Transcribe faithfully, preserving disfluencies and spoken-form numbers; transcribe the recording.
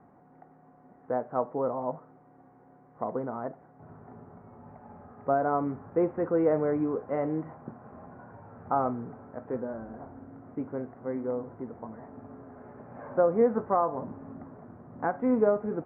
If that's helpful at all. Probably not. But, um, basically, and where you end, um, after the sequence where you go see the plumber. So, here's the problem. After you go through the